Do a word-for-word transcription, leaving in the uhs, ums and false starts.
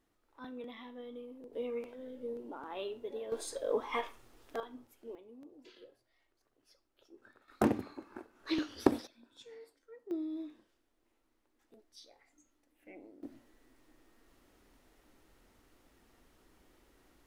I'm gonna have a new area to do my videos, so have fun seeing my new videos. It's gonna be so cute. I don't think it's just for me. It's just for me.